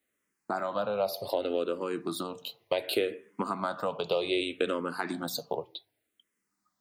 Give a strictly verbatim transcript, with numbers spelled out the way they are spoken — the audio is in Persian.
برابر رسم خانواده‌های بزرگ، مکه محمد را به دایه‌ای به نام حلیمه سپرد.